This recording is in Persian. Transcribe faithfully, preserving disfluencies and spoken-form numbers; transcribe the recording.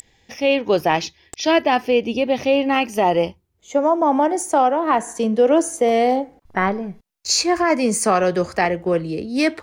خیر گذشت. شاید دفعه دیگه به خیر نگذره. شما مامان سارا هستین درسته؟ بله. چقدر این سارا دختر گلیه. یه